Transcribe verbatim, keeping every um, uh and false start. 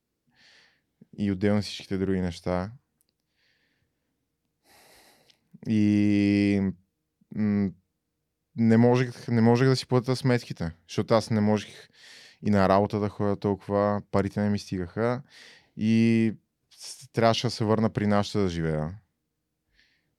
и отделно всичките други неща. И м- не можех, не можех да си платя сметките, защото аз не можех и на работа да ходя толкова, парите не ми стигаха и трябваше да се върна при нашата да живея.